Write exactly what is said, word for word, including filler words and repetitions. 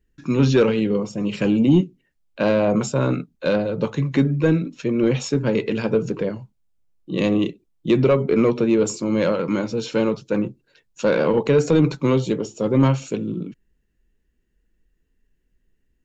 تكنولوجيا رهيبة مثلا يخليه آه مثلا آه دقيق جدا في إنه يحسب هي الهدف بتاعه. يعني يضرب النقطة دي بس وما ما ينساش فيها نقطة تانية. فهو كده استخدم التكنولوجيا بس استخدمها في